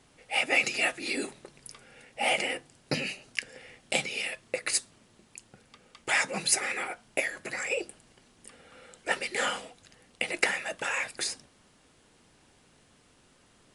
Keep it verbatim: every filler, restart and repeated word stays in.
Have any of you had a, any ex problems on an airplane? Let me know in the comment box.